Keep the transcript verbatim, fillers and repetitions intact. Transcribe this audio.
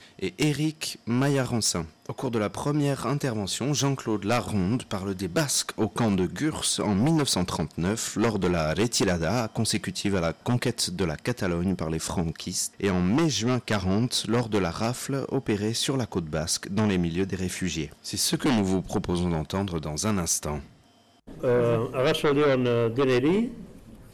et Éric Maillarancin. Au cours de la première intervention, Jean-Claude Laronde parle des Basques au camp de Gurs en mille neuf cent trente-neuf lors de la retirada consécutive à la conquête de la Catalogne par les franquistes et en mai-juin quarante lors de la rafle opérée sur la côte basque dans les milieux des réfugiés. C'est ce que nous vous proposons d'entendre dans un instant. Euh,